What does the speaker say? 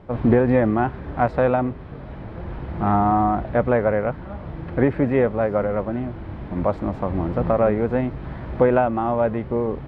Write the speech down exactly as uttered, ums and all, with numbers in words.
बेल्जियममा आसाइलम apply गरेर refugee apply गरेर पनि बस्न सक्नुहुन्छ। तर यो चाहिँ पहिला माओवादीको